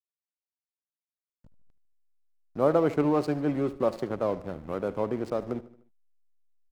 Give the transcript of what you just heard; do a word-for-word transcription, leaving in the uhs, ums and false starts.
नोएडा में शुरू हुआ सिंगल यूज प्लास्टिक हटाओ अभियान। नोएडा अथॉरिटी के साथ मिल